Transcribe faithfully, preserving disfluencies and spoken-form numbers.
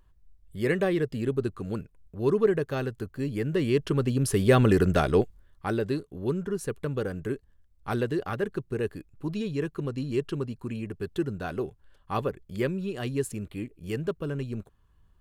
இரண்டாயிரத்து இருபதுக்கு முன் ஒரு வருட காலத்துக்கு எந்த ஏற்றுமதியும் செய்யாமல் இருந்தாலோ அல்லது ஒன்று செப்டம்பர் அன்று அல்லது அதற்குப் பிறகு புதிய இறக்குமதி ஏற்றுமதி குறியீடு பெற்றிருந்தாலோ அவர் எம்இஐஎஸ் இன் கீழ் எந்தப் பலனையும்